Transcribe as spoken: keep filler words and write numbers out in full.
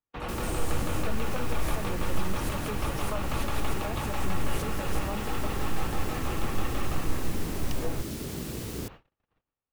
També pel que exteriors administratius d'escoles particulars de condició de